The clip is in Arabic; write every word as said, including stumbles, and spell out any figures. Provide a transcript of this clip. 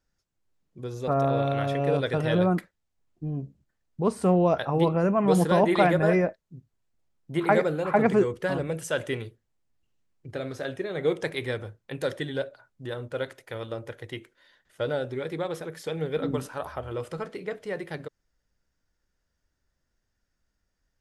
ف... بالظبط، اه انا عشان كده لغيتها فغالبا. لك. مم. بص، هو هو دي غالبا انا بص بقى، دي متوقع ان الاجابه هي دي الاجابه حاجه اللي انا حاجه كنت في جاوبتها اه لما انت سالتني. انت لما سالتني انا جاوبتك اجابه، انت قلت لي لا دي انتاركتيكا ولا انتاركتيكا. فانا دلوقتي بقى بسالك السؤال من غير اكبر مم. صحراء حاره، لو افتكرت اجابتي اديك هتجاوب.